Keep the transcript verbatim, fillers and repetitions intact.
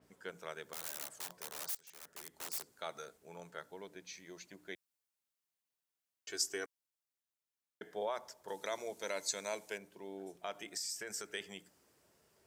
că într-adevăr era foarte rasă și era pericol să cadă un om pe acolo, deci eu știu că aceste POAT, Programul Operațional pentru Asistență Tehnică